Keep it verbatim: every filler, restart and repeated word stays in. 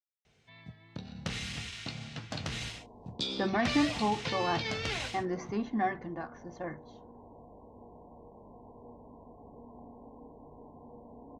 The merchant holds the light, and the stationer conducts the search.